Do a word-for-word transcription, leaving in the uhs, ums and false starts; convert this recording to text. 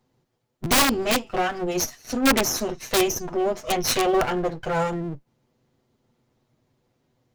They make runways through the surface, groove and shallow underground.